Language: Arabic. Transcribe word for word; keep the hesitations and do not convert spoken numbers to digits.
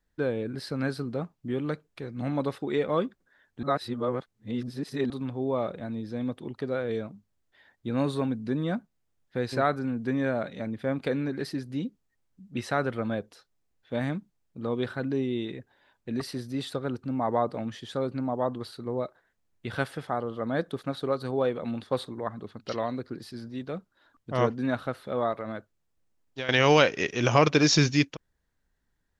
ده لسه نازل، ده بيقول لك ان هم ضافوا اي اي يبقى يزيد ان هو يعني زي ما تقول كده ي- ينظم الدنيا، مم. فيساعد ان الدنيا يعني فاهم، كأن الاس اس دي بيساعد الرامات، فاهم؟ اللي هو بيخلي الاس اس دي يشتغل الاتنين مع بعض، او مش يشتغل الاتنين مع بعض بس اللي هو يخفف على الرامات، وفي نفس الوقت هو يبقى منفصل لوحده. فانت لو عندك الاس اس دي ده بتبقى اه، الدنيا اخف قوي على الرامات. يعني هو الهارد الاس اس دي